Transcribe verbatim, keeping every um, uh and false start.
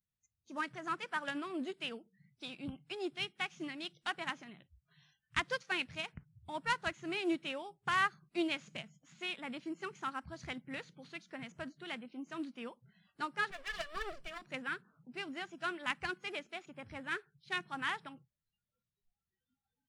qui vont être présentés par le nombre d'U T O, qui est une unité taxinomique opérationnelle. À toute fin près, on peut approximer une U T O par une espèce. C'est la définition qui s'en rapprocherait le plus pour ceux qui ne connaissent pas du tout la définition d'U T O. Donc, quand je veux dire le nombre d'U T O présent, vous pouvez vous dire c'est comme la quantité d'espèces qui étaient présentes chez un fromage. Donc,